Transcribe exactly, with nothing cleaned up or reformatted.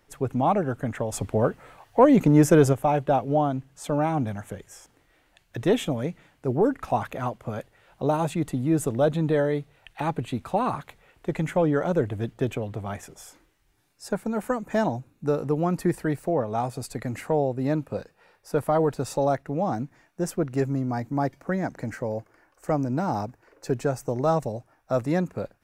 with monitor control support, or you can use it as a five point one surround interface. Additionally, the word clock output allows you to use the legendary Apogee clock to control your other digital devices. So from the front panel, the, the one, two, three, four allows us to control the input. So if I were to select one, this would give me my mic preamp control from the knob to adjust the level of the input.